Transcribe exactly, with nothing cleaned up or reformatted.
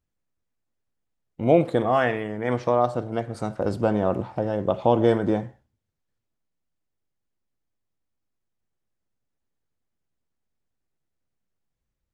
ممكن اه يعني نعمل شهر عسل هناك مثلا في اسبانيا ولا حاجة، يبقى الحوار جامد يعني.